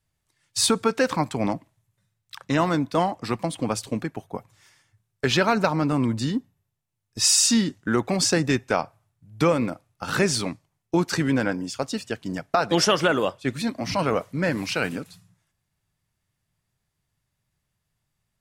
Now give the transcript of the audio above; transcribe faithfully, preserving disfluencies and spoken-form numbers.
Ce peut être un tournant. Et en même temps, je pense qu'on va se tromper. Pourquoi ? Gérald Darmanin nous dit, si le Conseil d'État donne raison au tribunal administratif, c'est-à-dire qu'il n'y a pas... On change la loi. On change la loi. Mais, mon cher Elliott,